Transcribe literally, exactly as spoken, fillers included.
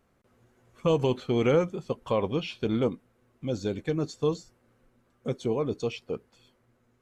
Taweḍ turad teqquṛdec tellem, mazal kan ad tt-teẓḍ ad tuɣal d taceṭṭiḍt.